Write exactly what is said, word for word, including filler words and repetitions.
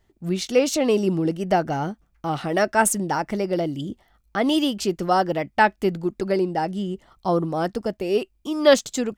ವಿಶ್ಲೇಷಣೆಲಿ ಮುಳ್ಗಿದ್ದಾಗ ಆ ಹಣಕಾಸಿನ್ ದಾಖಲೆಗಳಲ್ಲಿ ಅನಿರೀಕ್ಷಿತವಾಗ್ ರಟ್ಟಾಗ್ತಿದ್ ಗುಟ್ಟುಗಳಿಂದಾಗಿ ಅವ್ರ್ ಮಾತುಕತೆ ಇನ್ನಷ್ಟ್ ಚುರುಕಾಯ್ತು.